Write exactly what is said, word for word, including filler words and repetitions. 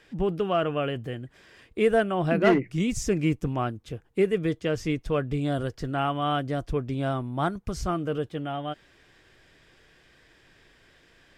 ਬੁੱਧਵਾਰ ਵਾਲੇ ਦਿਨ। ਇਹਦਾ ਨਾਂ ਹੈਗਾ ਗੀਤ ਸੰਗੀਤ ਮੰਚ। ਇਹਦੇ ਵਿੱਚ ਅਸੀਂ ਤੁਹਾਡੀਆਂ ਰਚਨਾਵਾਂ ਜਾਂ ਤੁਹਾਡੀਆਂ ਮਨਪਸੰਦ ਰਚਨਾਵਾਂ